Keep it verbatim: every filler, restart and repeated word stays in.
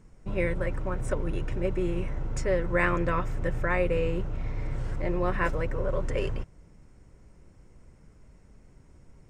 Here like once a week, maybe to round off the Friday, and we'll have like a little date.